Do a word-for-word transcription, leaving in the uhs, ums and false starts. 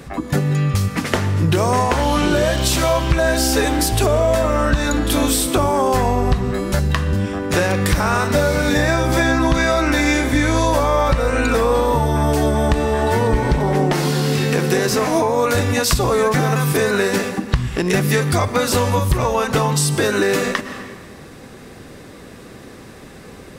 Don't let your blessings turn into storm. That kind of living will leave you all alone. If there's a hole in your soul, you're gonna fill it. And if your cup is overflowing, don't spill it.